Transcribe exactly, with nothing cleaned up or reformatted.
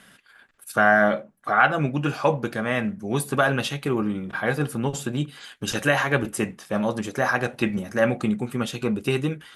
ف... فعدم وجود الحب كمان بوسط بقى المشاكل والحاجات اللي في النص دي، مش هتلاقي حاجه بتسد. فاهم قصدي؟ مش هتلاقي حاجه بتبني، هتلاقي ممكن يكون في مشاكل بتهدم